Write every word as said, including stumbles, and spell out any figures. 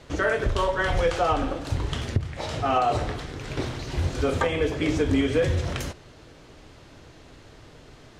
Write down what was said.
Started the program with um, uh, the famous piece of music.